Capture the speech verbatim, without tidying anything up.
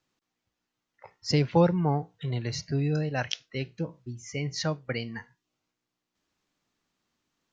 Se formó en el estudio del arquitecto Vincenzo Brenna.